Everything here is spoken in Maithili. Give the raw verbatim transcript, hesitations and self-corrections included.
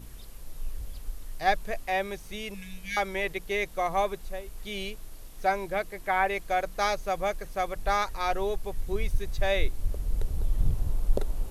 एफएमसी नोवामेड के कहब छै कि सङ्घक कार्यकर्तासभक सभटा आरोप फुसि छै।